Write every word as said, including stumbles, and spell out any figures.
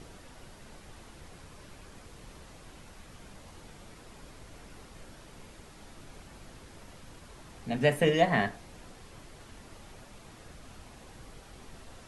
Em ra sư á hả?